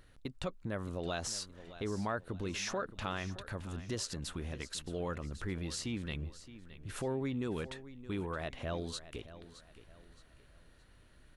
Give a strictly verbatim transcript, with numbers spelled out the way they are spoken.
It took, nevertheless, a remarkably short time to cover the distance we had explored on the previous evening. Before we knew it, we were at Hell's Gate.